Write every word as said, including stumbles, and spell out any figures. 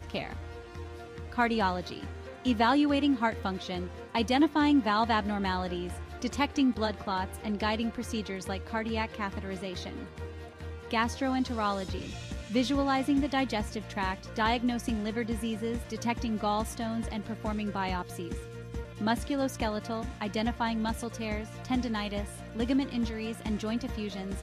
care. Cardiology. Evaluating heart function, identifying valve abnormalities, detecting blood clots, and guiding procedures like cardiac catheterization. Gastroenterology. Visualizing the digestive tract, diagnosing liver diseases, detecting gallstones, and performing biopsies. Musculoskeletal, identifying muscle tears, tendinitis, ligament injuries, and joint effusions,